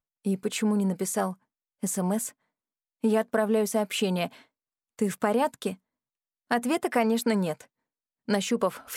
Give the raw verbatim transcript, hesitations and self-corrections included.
И почему не написал СМС? Я отправляю сообщение. «Ты в порядке?» Ответа, конечно, нет. Нащупав в